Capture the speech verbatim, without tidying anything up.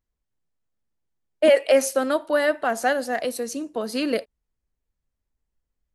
E- Esto no puede pasar, o sea, eso es imposible.